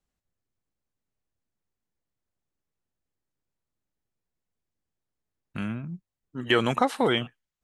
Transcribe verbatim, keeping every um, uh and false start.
Hum, e eu nunca fui.